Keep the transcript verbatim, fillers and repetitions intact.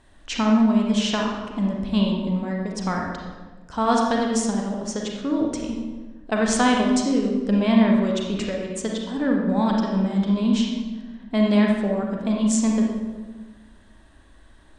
Charm away the shock and the pain in Margaret's heart, caused by the recital of such cruelty, a recital, too, the manner of which betrayed such utter want of imagination, and therefore of any sympathy.